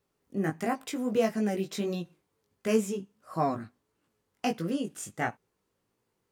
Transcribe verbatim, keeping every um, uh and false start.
Натрапчиво бяха наричани тези хора. Ето ви и цитат.